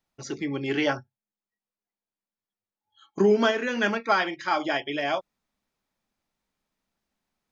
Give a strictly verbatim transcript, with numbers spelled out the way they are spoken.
หนังสือพิมพ์วันนี้หรือยังรู้ไหมเรื่องนั้นมันกลายเป็นข่าวใหญ่ไปแล้ว